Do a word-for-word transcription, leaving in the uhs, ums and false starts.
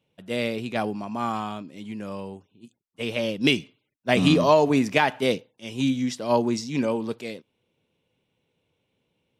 my dad, he got with my mom, and, you know, he, they had me. Like, mm-hmm. he always got that, and he used to always, you know, look at